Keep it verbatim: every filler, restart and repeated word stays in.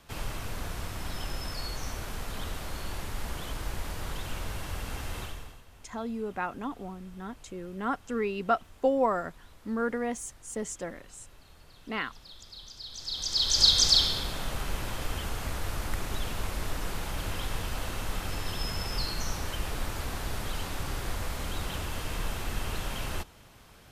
Tell you about not one, not two, not three, but four murderous sisters. Now,